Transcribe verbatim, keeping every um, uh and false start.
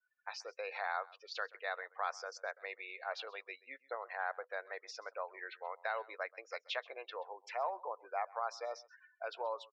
that they have to start the gathering process that maybe uh, certainly the youth don't have, but then maybe some adult leaders won't. That'll be like things like checking into a hotel, going through that process, as well as